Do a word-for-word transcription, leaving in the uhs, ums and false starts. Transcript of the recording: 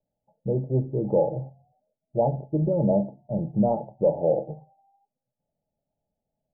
Make this your goal. Watch the donut and not the hole.